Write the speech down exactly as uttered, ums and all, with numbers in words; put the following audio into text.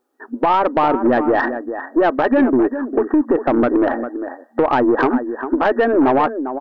बार बार दिया गया है। यह भजन भी उसी के संबंध में है। तो आइए हम भजन नवा